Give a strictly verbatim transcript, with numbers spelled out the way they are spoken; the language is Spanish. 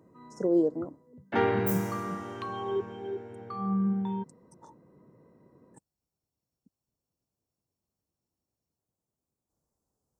construir, ¿no?